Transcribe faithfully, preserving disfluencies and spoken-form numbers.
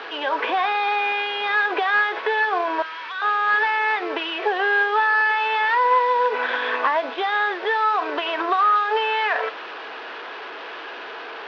Okay, I've got to move on and be who I am. I just don't belong here.